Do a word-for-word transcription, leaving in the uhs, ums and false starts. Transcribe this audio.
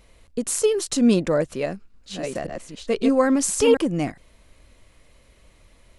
It seems to me, Dorothea, she said, that you are mistaken there.